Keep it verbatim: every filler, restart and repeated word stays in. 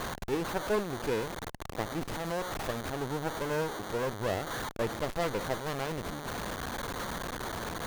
এইসকল লোকে পাকিস্তানত সংখ্যালঘুসকলৰ ওপৰত হোৱা অত্যাচাৰ দেখা পোৱা নাই নেকি?